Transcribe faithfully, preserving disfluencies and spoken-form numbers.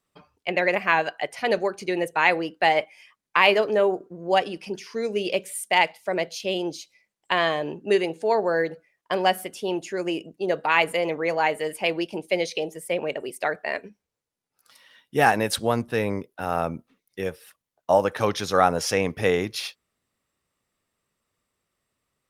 and they're going to have a ton of work to do in this bye week, but I don't know what you can truly expect from a change um, moving forward unless the team truly, you know, buys in and realizes, hey, we can finish games the same way that we start them. Yeah. And it's one thing um, if all the coaches are on the same page